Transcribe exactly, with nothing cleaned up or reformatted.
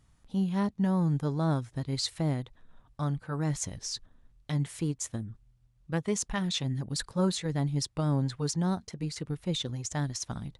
He had known the love that is fed on caresses and feeds them, but this passion that was closer than his bones was not to be superficially satisfied.